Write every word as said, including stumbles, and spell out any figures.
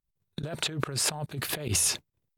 Leptoprosophic face.